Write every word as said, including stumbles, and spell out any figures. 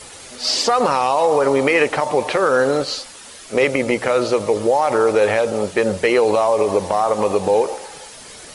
Somehow, when we made a couple turns, maybe because of the water that hadn't been bailed out of the bottom of the boat,